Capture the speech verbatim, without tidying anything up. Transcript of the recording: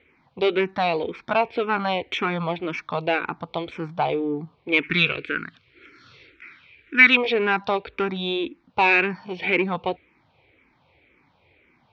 do detailov spracované, čo je možno škoda a potom sa zdajú neprirodzené. Verím, že na to, ktorý pár z Harryho Pottera